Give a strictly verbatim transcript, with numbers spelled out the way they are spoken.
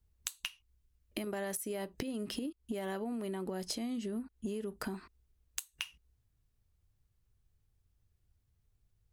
Embarasi ya pinki yaraba omu mwina gwa kyenju yiruka.